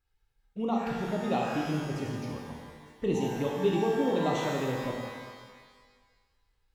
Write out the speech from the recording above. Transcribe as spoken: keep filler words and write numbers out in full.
Un atto può capitarti in un qualsiasi giorno. Per esempio, vedi qualcuno che lascia vedere il proprio